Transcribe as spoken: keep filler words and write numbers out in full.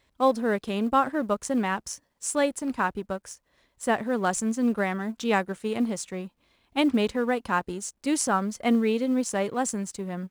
Old Hurricane bought her books and maps, slates and copybooks, set her lessons in grammar, geography, and history, and made her write copies, do sums, and read and recite lessons to him.